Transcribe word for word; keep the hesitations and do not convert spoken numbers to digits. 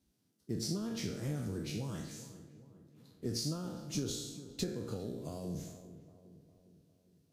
It's not your average life. It's not just typical of